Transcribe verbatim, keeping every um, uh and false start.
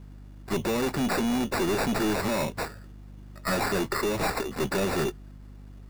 The boy continued to listen to his harp as they crossed the desert.